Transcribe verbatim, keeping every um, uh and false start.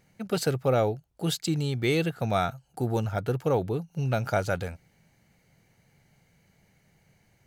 बोसोरफोराव कुश्तीनि बे रोखोमा गुबुन हादोरफोरावबो मुंदांखा जादों।